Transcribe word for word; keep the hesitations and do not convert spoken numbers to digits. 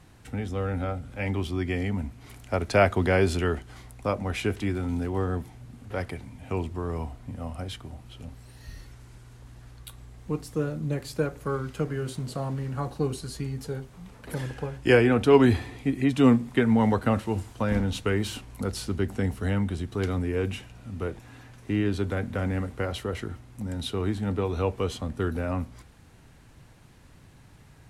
He's learning how angles of the game and how to tackle guys that are a lot more shifty than they were back at Hillsboro, you know, high school. So, what's the next step for Toby Osunsami, and how close is he to coming to play? Yeah, you know, Toby, he, he's doing getting more and more comfortable playing in space. That's the big thing for him because he played on the edge, but he is a dy- dynamic pass rusher, and so he's going to be able to help us on third down.